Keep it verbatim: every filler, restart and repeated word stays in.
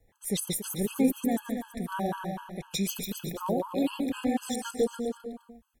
Съществуването на това чисто зло или на нашата